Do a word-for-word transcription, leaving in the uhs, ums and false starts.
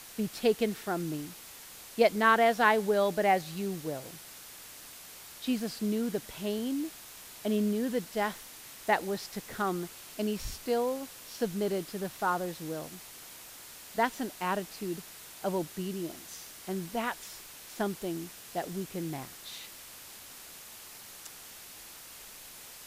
be taken from me. Yet not as I will, but as you will. Jesus knew the pain, and he knew the death that was to come, and he still submitted to the Father's will. That's an attitude of obedience, and that's something that we can match.